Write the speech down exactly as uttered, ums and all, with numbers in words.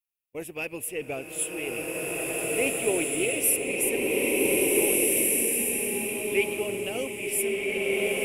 What does the Bible say about swearing? Let your yes be simple. Let your no be simple.